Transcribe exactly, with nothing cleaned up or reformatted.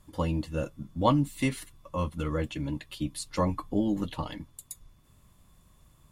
complained that one-fifth of the regiment keeps drunk all the time.